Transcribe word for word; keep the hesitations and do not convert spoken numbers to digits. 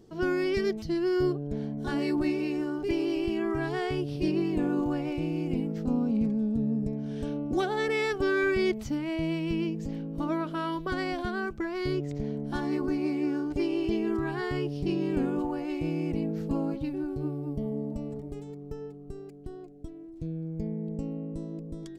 For you too, I will be right here waiting for you. Whatever it takes, or how my heart breaks, I will be right here waiting for you.